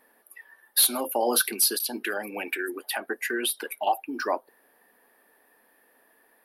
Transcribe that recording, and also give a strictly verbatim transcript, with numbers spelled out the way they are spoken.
Snowfall is consistent during winter with temperatures that often drop